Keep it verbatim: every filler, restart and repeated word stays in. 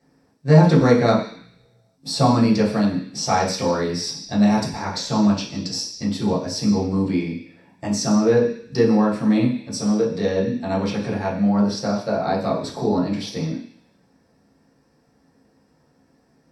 they have to break up so many different side stories, and they had to pack so much into into a, a single movie, and some of it didn't work for me, and some of it did, and I wish I could have had more of the stuff that I thought was cool and interesting.